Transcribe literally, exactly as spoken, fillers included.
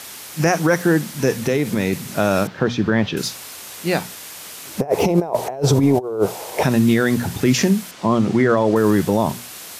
that record that Dave made, uh, Curse Your Branches. Yeah. That came out as we were kind of nearing completion on We Are All Where We Belong.